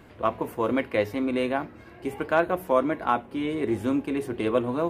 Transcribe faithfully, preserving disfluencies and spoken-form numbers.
तो आपको फॉर्मेट कैसे मिलेगा, किस प्रकार का फॉर्मेट आपके रिज्यूम के लिए सुटेबल होगा, वो